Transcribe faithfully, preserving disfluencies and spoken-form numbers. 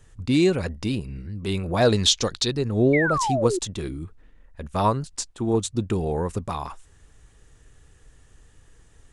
Deir ad-Din, being well instructed in all that he was to do, advanced towards the door of the bath.